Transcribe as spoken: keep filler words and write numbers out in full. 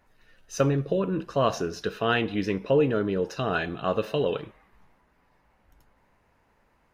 Some important classes defined using polynomial time are the following.